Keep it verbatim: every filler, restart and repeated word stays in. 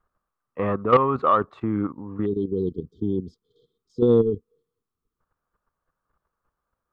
And those are two really, really good teams. So